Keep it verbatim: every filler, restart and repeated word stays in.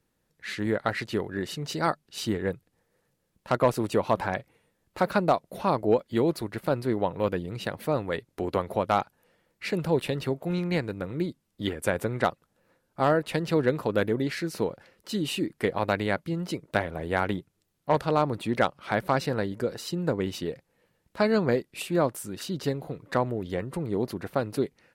十月二十九日星期二卸任。他告诉九号台，他看到跨国有组织犯罪网络的影响范围不断扩大，渗透全球供应链的能力也在增长，而全球人口的流离失所继续给澳大利亚边境带来压力。奥特拉姆局长还发现了一个新的威胁，他认为需要仔细监控招募严重有组织犯罪